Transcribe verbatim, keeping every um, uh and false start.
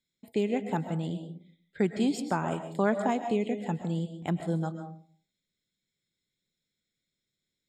Theater Company, produced by Four or Five Theater Company and Blue Milk.